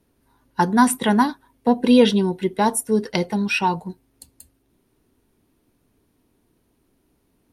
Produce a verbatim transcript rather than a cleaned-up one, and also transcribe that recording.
Одна страна по-прежнему препятствует этому шагу.